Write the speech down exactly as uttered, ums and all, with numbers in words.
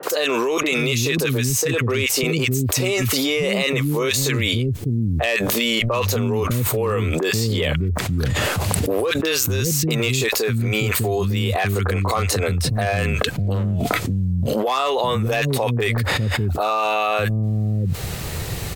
and Road Initiative is celebrating its tenth year anniversary at the Belt and Road Forum this year. What does this initiative mean for the African continent? And while on that topic, uh,